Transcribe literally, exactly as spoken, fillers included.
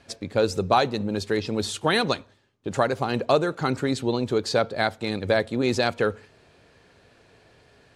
It's because the Biden administration was scrambling to try to find other countries willing to accept Afghan evacuees after